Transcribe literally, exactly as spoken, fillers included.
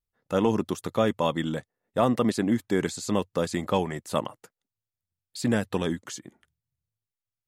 tai lohdutusta kaipaaville ja antamisen yhteydessä sanottaisiin kauniit sanat. Sinä et ole yksin.